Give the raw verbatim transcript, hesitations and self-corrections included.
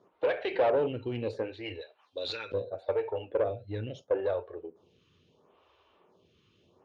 Practicava una cuina senzilla, basada a saber comprar i a no espatllar el producte.